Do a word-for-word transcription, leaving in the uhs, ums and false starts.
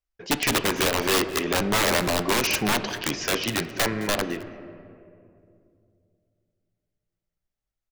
L'attitude réservée et la main à la main gauche montrent qu'il s'agit d'une femme mariée.